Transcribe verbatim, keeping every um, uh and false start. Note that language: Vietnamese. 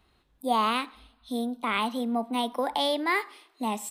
Dạ, hiện tại thì một ngày của em á là